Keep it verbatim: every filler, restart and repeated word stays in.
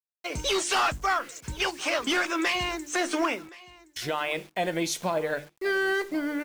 You saw it first! You killed! You're the man! Since when? Giant enemy spider.